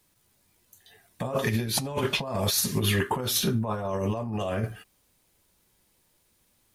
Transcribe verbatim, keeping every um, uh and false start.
But it is not a class that was requested by our alumni